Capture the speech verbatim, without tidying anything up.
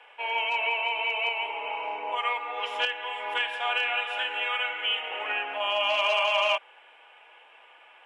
Propuse confesare al Señor mi culpa.